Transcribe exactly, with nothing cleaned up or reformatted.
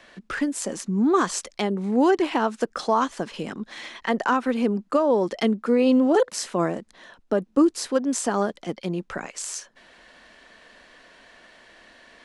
The princess must and would have the cloth of him, and offered him gold and green woods for it, but Boots wouldn't sell it at any price.